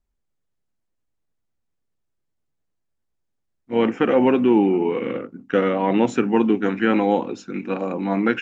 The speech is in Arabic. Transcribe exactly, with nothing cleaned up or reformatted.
هو الفرقة برضو آه، كعناصر برضو كان فيها نواقص. انت ما عندكش